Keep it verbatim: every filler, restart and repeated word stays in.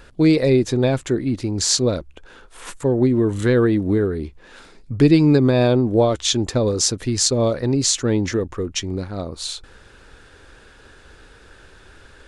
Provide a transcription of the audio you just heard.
We ate, and after eating slept, for we were very weary, bidding the man watch and tell us if he saw any stranger approaching the house.